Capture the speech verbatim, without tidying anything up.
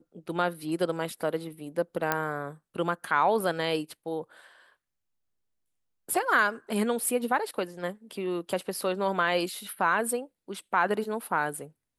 de uma vida, de uma história de vida pra, pra uma causa, né? E, tipo, sei lá, renuncia de várias coisas, né? Que, o- que as pessoas normais fazem, os padres não fazem.